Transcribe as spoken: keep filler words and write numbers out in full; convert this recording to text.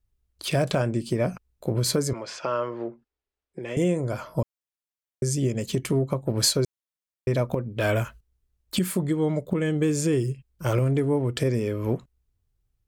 kyatandikira ku busozi musanvu naye nga oziye ne kituuka ku busozi erako ddala. Kifugibwa omukulembeze alondebwa obutereevu